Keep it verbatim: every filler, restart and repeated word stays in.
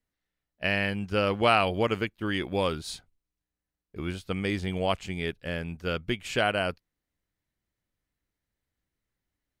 And, uh, wow, what a victory it was. It was just amazing watching it. And uh, big shout-out